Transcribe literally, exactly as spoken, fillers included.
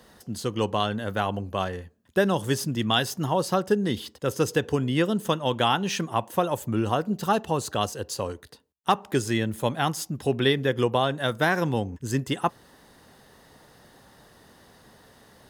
zur globalen Erwärmung bei. Dennoch wissen die meisten Haushalte nicht, dass das Deponieren von organischem Abfall auf Müllhalden Treibhausgas erzeugt. Abgesehen vom ernsten Problem der globalen Erwärmung sind die Ab